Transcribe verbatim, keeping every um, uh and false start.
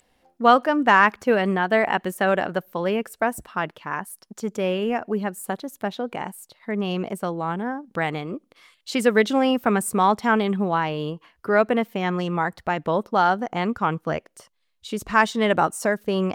Welcome back to another episode of the Fully Expressed podcast. Today, we have such a special guest. Her name is Alana Brennan. She's originally from a small town in Hawaii, grew up in a family marked by both love and conflict. She's passionate about surfing